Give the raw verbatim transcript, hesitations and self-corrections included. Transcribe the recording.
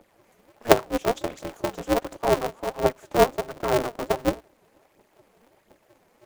Ja, hoezo als er iets niet goed is, wordt het gewoon nog voor gelijk verteld en dan kan je nog wat aan doen.